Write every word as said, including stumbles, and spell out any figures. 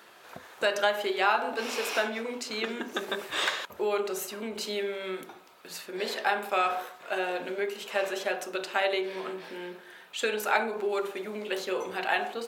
Seit drei, vier Jahren bin ich jetzt beim Jugendteam und das Jugendteam ist für mich einfach äh, eine Möglichkeit, sich halt zu beteiligen und ein schönes Angebot für Jugendliche, um halt Einfluss